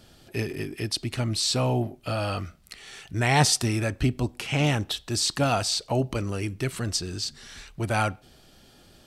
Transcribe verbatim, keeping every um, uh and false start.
It, it's become so um, nasty that people can't discuss openly differences without